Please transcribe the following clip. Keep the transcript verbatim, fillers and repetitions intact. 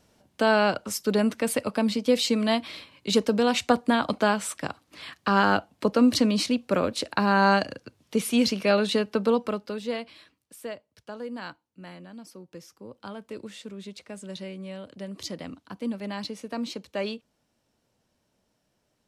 Ta studentka si okamžitě všimne, že to byla špatná otázka. A potom přemýšlí proč. A ty jsi říkal, že to bylo proto, že se ptali na jména na soupisku, ale ty už Růžička zveřejnil den předem. A ty novináři si tam šeptají,